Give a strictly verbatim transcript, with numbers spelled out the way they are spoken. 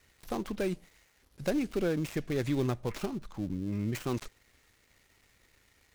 Mam tutaj pytanie, które mi się pojawiło na początku, myśląc